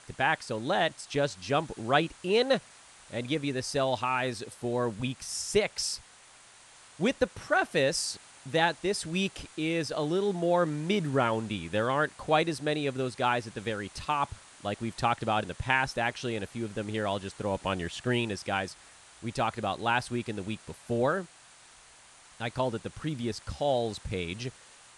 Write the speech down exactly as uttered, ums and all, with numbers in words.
to back. So let's just jump right in and give you the sell highs for week six. With the preface that this week is a little more mid-roundy. There aren't quite as many of those guys at the very top like we've talked about in the past, actually, and a few of them here I'll just throw up on your screen as guys we talked about last week and the week before. I called it the previous calls page.